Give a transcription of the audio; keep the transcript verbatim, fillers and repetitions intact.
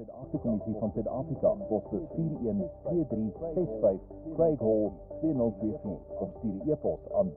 Suid-Afrika-Kommissie van Suid-Afrika, posbus vier een twee drie ses vyf, Craig Hall twee nul twee vier, of stuur 'n e-pos aan